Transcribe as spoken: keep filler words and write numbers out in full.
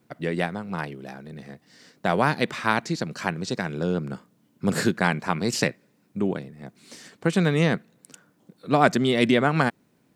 แบบเยอะแยะมากมายอยู่แล้วเนี่ยนะฮะแต่ว่าไอ้พาร์ทที่สำคัญไม่ใช่การเริ่มเนาะมันคือการทำให้เสร็จด้วยนะครับเพราะฉะนั้นเนี่ยเราอาจจะมีไอเดียมากมาย